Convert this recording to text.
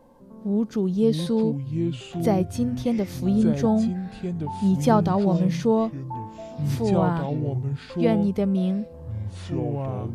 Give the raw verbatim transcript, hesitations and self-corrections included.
无主耶稣，在今天的福音中，你教导我们说：父啊，愿你的名